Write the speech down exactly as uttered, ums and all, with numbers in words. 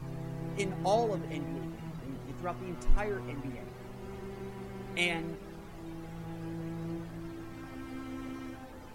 in all of N B A games, throughout the entire N B A. And